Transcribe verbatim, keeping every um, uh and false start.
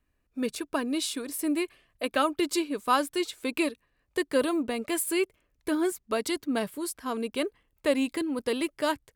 مےٚ چھ پننس شُرۍ سٕنٛدِ اکاونٹٕچہِ حفاظتٕچ فکر تہٕ کٔرٕم بنٛکس سۭتۍ تہنٛز بچت محفوظ تھاونہٕ کٮ۪ن طریقن متعلق کتھ۔